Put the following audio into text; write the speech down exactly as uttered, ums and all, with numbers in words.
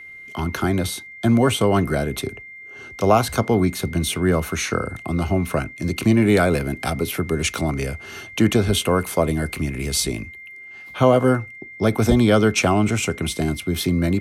on kindness, and more so on gratitude. The last couple of weeks have been surreal for sure on the home front in the community I live in, Abbotsford, British Columbia, due to the historic flooding our community has seen. However, like with any other challenge or circumstance, we've seen many